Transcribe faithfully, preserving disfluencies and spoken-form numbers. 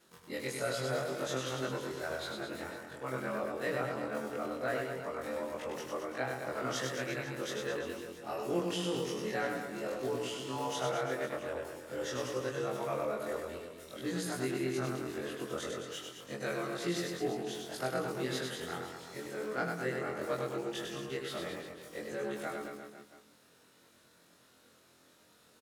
I aquestes actuacions s'han de mobilitzar, s'han de mirar. Quan aneu a la bodega, quan aneu a comprar la talla, quan aneu a un supermercat, que no sempre quina situació teniu. Alguns us ho diran i alguns no sabran de què parleu, però això us pot ajudar molt a l'hora de treure. Els vins estan dividits en diferents puntuacions. Entre quaranta-sis punts està tot un vi excepcional. Entre noranta i noranta-quatre punts és un vi excel·lent. Entre vuitanta